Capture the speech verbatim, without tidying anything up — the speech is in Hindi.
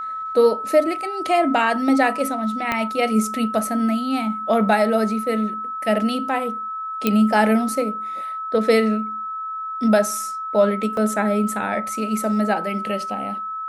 तो फिर लेकिन खैर बाद में जाके समझ में आया कि यार हिस्ट्री पसंद नहीं है, और बायोलॉजी फिर कर नहीं पाए किन्हीं कारणों से। तो फिर बस पॉलिटिकल साइंस, आर्ट्स, यही सब में ज़्यादा इंटरेस्ट आया।